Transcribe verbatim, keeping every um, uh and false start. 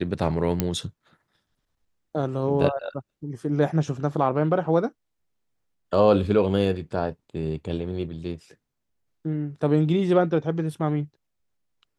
بتاع مروان موسى اللي ده. هو اللي في اللي احنا شفناه في العربية امبارح هو ده. اه، اللي فيه الأغنية دي بتاعت كلميني بالليل. مم. طب انجليزي بقى انت بتحب تسمع مين؟